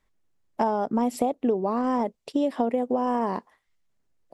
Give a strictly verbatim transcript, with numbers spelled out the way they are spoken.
เอ่อ mindset หรือว่าที่เขาเรียกว่า